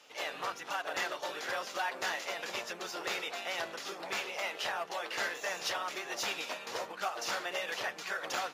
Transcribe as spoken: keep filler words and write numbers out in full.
And Monty Python and the Holy Grail's Black Knight, and Benito Mussolini and the Blue Meanie, and Cowboy Curtis and John B. the Genie, Robocop, Terminator, Captain Kirk and Todd